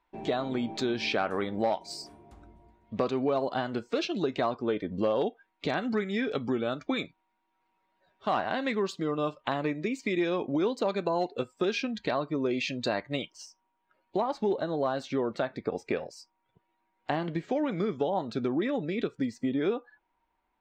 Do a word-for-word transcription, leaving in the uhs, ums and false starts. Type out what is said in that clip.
can lead to shattering loss. But a well and efficiently calculated blow can bring you a brilliant win. Hi, I'm Igor Smirnov, and in this video we'll talk about efficient calculation techniques. Plus we'll analyze your tactical skills. And before we move on to the real meat of this video,